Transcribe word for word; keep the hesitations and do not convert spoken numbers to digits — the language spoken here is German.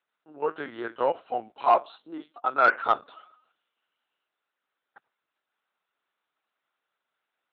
wurde jedoch vom Papst nicht anerkannt.